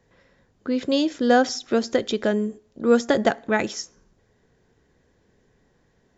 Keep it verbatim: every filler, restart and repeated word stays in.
Gwyneth loves Roasted Chicken Roasted Duck Rice